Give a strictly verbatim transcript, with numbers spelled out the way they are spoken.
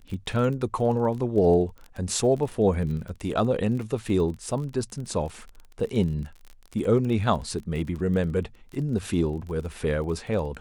he turned the corner of the wall, and saw before him, at the other end of the field, some distance off, the inn, the only house, it may be remembered, in the field where the fair was held.